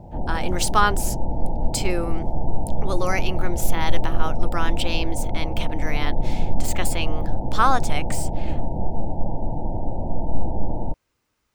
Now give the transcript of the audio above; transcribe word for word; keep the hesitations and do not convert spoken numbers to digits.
uh, in response to what Laura Ingraham said about LeBron James and Kevin Durant discussing politics,